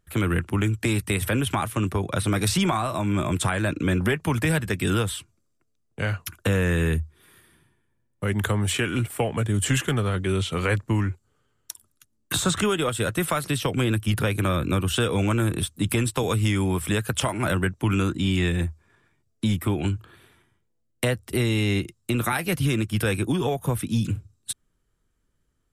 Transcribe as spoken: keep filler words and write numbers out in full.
med Red Bull, ikke? Det, det er fandme smart fundet på. Altså, man kan sige meget om, om Thailand, men Red Bull, det har de da givet os. Ja. Øh, og i den kommercielle form er det jo tyskerne, der har givet os Red Bull. Så skriver de også her, og det er faktisk lidt sjovt med energidrikke, når, når du ser ungerne igen stå og hive flere kartoner af Red Bull ned i, øh, i kogen. At øh, en række af de her energidrikke, ud over koffein,